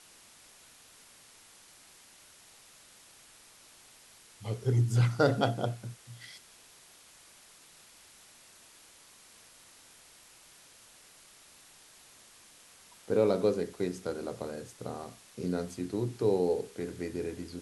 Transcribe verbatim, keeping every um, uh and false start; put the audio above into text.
Autorizza Però la cosa è questa della palestra, innanzitutto per vedere risultati